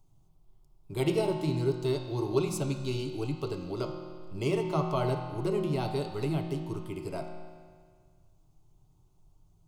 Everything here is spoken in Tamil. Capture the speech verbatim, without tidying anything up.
கடிகாரத்தை நிறுத்த ஒரு ஒலி சமிக்ஞையை ஒலிப்பதன் மூலம் நேரக் காப்பாளர் உடனடியாக விளையாட்டை குறுக்கிடுகிறார்.